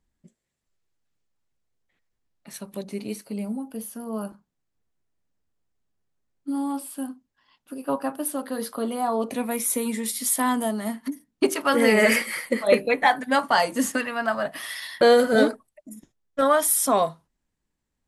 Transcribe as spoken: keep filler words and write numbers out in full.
Eu só poderia escolher uma pessoa? Nossa, porque qualquer pessoa que eu escolher, a outra vai ser injustiçada, né? E tipo assim, se eu É. escolher meu pai, coitado do meu pai, se eu escolher meu namorado. Uma Aham. pessoa só.